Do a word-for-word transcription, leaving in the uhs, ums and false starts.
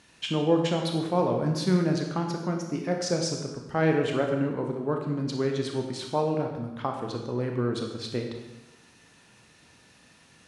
Additional workshops will follow, and soon, as a consequence, the excess of the proprietor's revenue over the workingmen's wages will be swallowed up in the coffers of the laborers of the state.